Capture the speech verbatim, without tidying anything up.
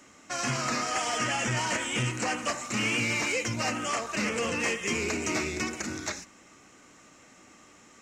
Quando prego di